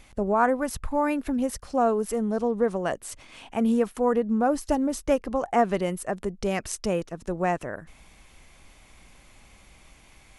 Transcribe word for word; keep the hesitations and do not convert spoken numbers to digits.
The water was pouring from his clothes in little rivulets, and he afforded most unmistakable evidence of the damp state of the weather.